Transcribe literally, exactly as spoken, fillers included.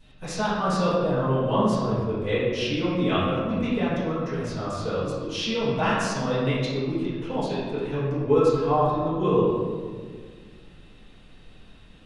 I sat myself down on one side of the bed, she on the other, and we began to undress ourselves, but she on that side next to the wicket closet that held the worst heart in the world.